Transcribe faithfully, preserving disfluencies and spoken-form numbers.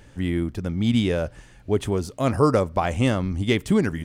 interview to the media, which was unheard of by him. He gave two interviews